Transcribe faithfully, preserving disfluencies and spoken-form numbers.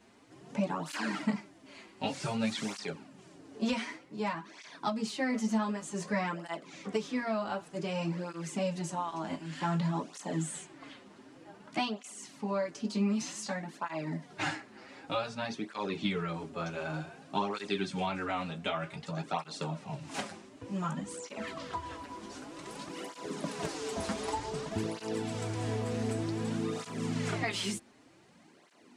paid off. Well, tell him thanks for what you do. Yeah, yeah. I'll be sure to tell Missus Graham that the hero of the day who saved us all and found help says, thanks for teaching me to start a fire. Well, that's nice to be called a hero, but uh, all I really did was wander around in the dark until I found a cell phone. Modest, too. Heard you